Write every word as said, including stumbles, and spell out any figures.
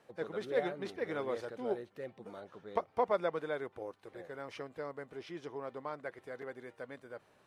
Ecco, mi spieghi, mi spieghi una cosa, tu il tempo manco per... poi parliamo dell'aeroporto, perché eh. c'è un tema ben preciso con una domanda che ti arriva direttamente da